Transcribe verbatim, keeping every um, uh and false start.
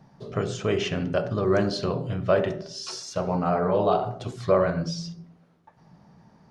Persuasion that Lorenzo invited Savonarola to Florence.